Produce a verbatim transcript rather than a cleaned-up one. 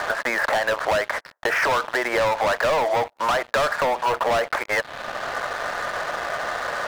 to see kind of like this short video of like, oh, what might Dark Souls look like in